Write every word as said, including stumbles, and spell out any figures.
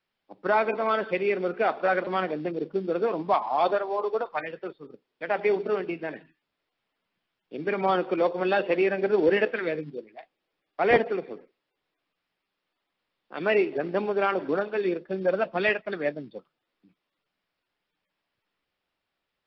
அப்ராகிருதமான சரீரம் இருக்கு, அப்ராகிருதமான கந்தம் இருக்குங்கிறத ரொம்ப ஆதரவோடு கூட பல இடத்துல சொல்றது. கேட்டா அப்படியே விட்டுற வேண்டியது தானே. எம்பெருமானுக்கு லோகமெல்லாம் சரீரங்கிறது ஒரு இடத்துல வேதம் சொல்லல, பல இடத்துல சொல்றது. அது மாதிரி கந்தம் முதலான குணங்கள் இருக்குங்கிறத பல இடத்துல வேதம் சொல்றது.